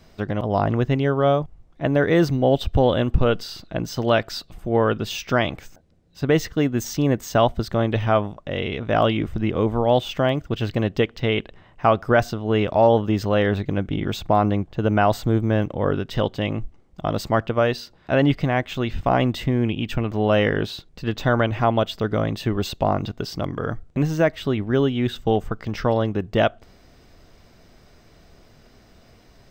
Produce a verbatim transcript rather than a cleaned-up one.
they're going to align within your row. And there is multiple inputs and selects for the strength. So basically the scene itself is going to have a value for the overall strength, which is going to dictate how aggressively all of these layers are going to be responding to the mouse movement or the tilting on a smart device. And then you can actually fine-tune each one of the layers to determine how much they're going to respond to this number. And this is actually really useful for controlling the depth